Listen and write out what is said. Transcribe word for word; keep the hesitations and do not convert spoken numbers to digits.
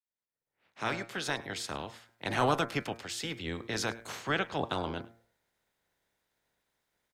How you present yourself and how other people perceive you is a critical element